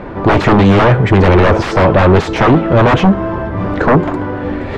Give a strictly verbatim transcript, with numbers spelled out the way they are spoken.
later in the year, which means I'm going to be able to start down this tree, I imagine. Cool.